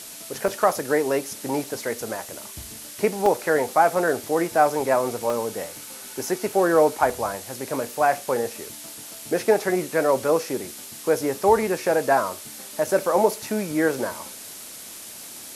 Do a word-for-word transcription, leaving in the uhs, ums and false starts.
which cuts across the Great Lakes beneath the Straits of Mackinac. Capable of carrying five hundred forty thousand gallons of oil a day, the sixty-four-year-old pipeline has become a flashpoint issue. Michigan Attorney General Bill Schuette, who has the authority to shut it down, has said for almost two years now